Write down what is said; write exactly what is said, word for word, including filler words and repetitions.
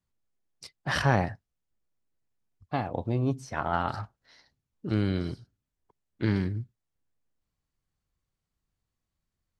嗨嗨，我跟你讲啊，嗯嗯